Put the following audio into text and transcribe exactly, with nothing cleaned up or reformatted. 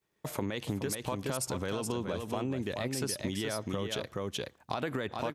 for making this podcast available by funding the Access Media project. Other great podcasts